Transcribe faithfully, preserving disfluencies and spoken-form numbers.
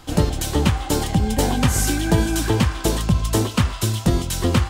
And I miss you.